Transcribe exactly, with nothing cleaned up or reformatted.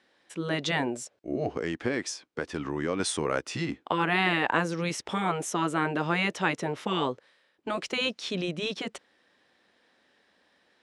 Legends. اوه ایپکس، بتل رویال سرعتی. آره، از ریسپان، سازنده های تایتن فال. نکته کلیدی که